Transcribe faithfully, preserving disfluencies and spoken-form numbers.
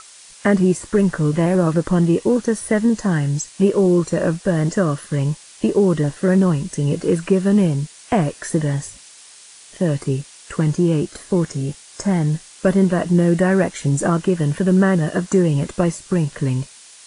And he sprinkled thereof upon the altar seven times. The altar of burnt offering, the order for anointing it is given in Exodus thirty, twenty-eight to forty, ten, but in that no directions are given for the manner of doing it by sprinkling.